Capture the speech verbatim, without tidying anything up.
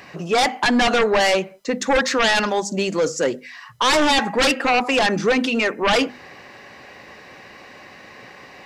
Yet another way to torture animals needlessly. I have great coffee. I'm drinking it right